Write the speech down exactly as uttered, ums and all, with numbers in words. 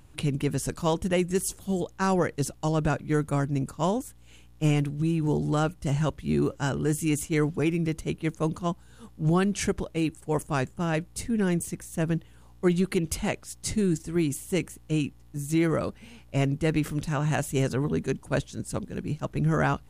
can give us a call today. This whole hour is all about your gardening calls, and we will love to help you. Uh, Lizzie is here waiting to take your phone call, one eight eight eight, four five five, two nine six seven, or you can text two three six eight zero. And Debbie from Tallahassee has a really good question, so I'm going to be helping her out